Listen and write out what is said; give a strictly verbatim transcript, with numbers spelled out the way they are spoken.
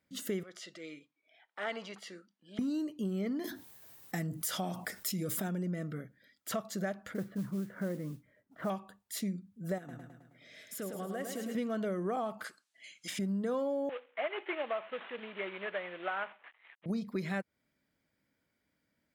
favor today. I need you to lean in and talk to your family member. Talk to that person who's hurting. Talk to them. So, so unless you're living under a rock, if you know anything about social media, you know that in the last week we had